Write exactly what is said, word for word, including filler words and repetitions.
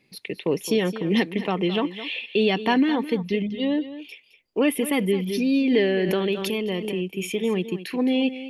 pense que toi aussi, hein, comme la plupart des gens. Et il y a pas mal en fait de lieux, ouais, c'est ça, de villes euh, dans lesquelles euh, tes, tes séries ont été tournées.